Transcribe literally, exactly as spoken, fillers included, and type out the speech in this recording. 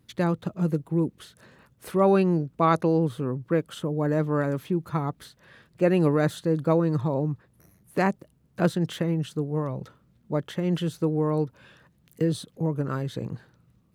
out to other groups, throwing bottles or bricks or whatever at a few cops, getting arrested, going home. That doesn't change the world. What changes the world is organizing.